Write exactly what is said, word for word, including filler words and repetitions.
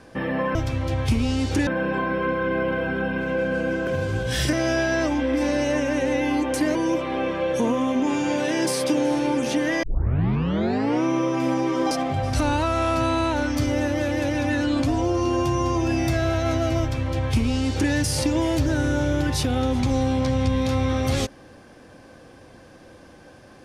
Impressionante amor.